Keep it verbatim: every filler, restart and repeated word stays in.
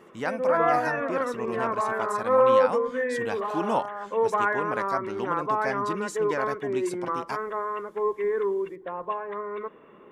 yang perannya hampir seluruhnya bersifat seremonial sudah kuno, meskipun mereka belum menentukan jenis negara republik seperti apa.